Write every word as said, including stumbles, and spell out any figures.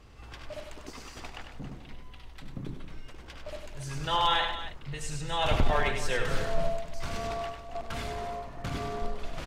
This is not... This is not a party server.